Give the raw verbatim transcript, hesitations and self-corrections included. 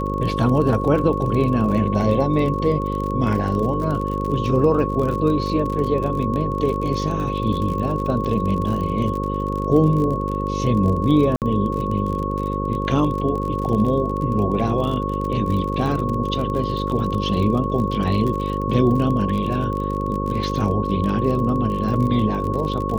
Estamos de acuerdo, Corina, verdaderamente Maradona, pues yo lo recuerdo y siempre llega a mi mente esa agilidad tan tremenda de él, cómo se movía en el, en el, el campo y cómo lograba evitar muchas veces cuando se iban contra él de una manera extraordinaria, de una manera milagrosa, por